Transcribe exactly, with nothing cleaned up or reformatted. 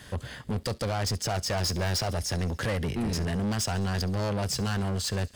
Mutta totta kai sit sä oot siellä sit saatat sen niinku krediitin mm. silleen, no mä sain naisen, voi olla, että se nainen on ollut silleen, että